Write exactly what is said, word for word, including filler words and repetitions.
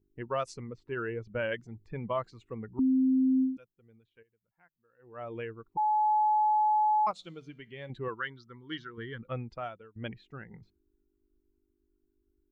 He brought some mysterious bags and tin boxes from the group, set them in the shade of the hackberry where I lay reclined. Watched him as he began to arrange them leisurely and untie their many strings.